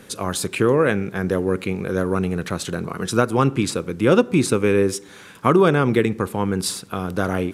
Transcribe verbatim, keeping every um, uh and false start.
are secure and, and they're working, they're running in a trusted environment. So that's one piece of it. The other piece of it is, how do I know I'm getting performance uh, that I